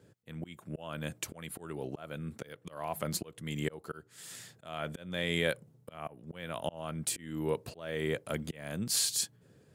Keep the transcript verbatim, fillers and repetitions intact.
in week one, twenty-four to eleven. They, their offense looked mediocre. Uh, then they uh, went on to play against